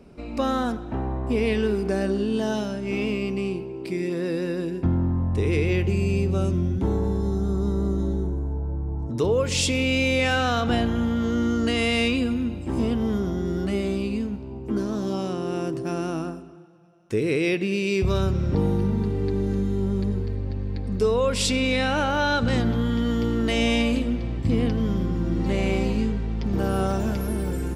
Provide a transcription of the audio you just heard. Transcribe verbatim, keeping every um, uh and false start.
എഴുതല്ല എനിക്ക് തേടി വന്നു ദോഷിയാമെന്നെയും എന്നെയും നാഥ തേടി വന്നു ദോഷിയാമെന്നെയും